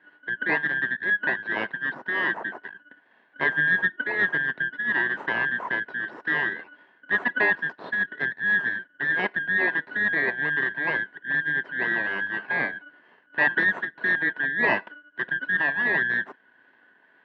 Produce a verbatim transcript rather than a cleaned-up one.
and plugging into the input jack in your stereo system. As the music plays on your computer, the sound is sent to your stereo. This approach is cheap and easy, but you have to deal with a cable of limited length, weaving its way around your home. For a basic cable to work, the computer really needs